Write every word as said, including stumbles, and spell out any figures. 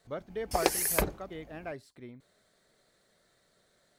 Birthday parties have cupcake and ice cream.